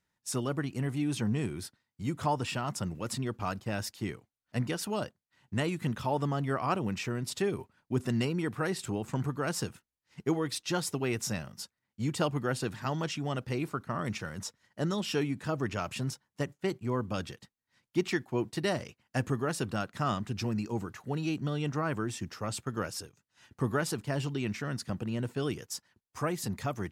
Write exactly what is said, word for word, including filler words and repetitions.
Celebrity interviews or news, you call the shots on what's in your podcast queue. And guess what? Now you can call them on your auto insurance too with the Name Your Price tool from Progressive. It works just the way it sounds. You tell Progressive how much you want to pay for car insurance, and they'll show you coverage options that fit your budget. Get your quote today at Progressive dot com to join the over twenty-eight million drivers who trust Progressive. Progressive Casualty Insurance Company and Affiliates. Price and coverage